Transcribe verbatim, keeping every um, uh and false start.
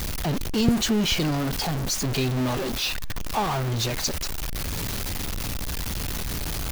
and intuitional attempts to gain knowledge are rejected.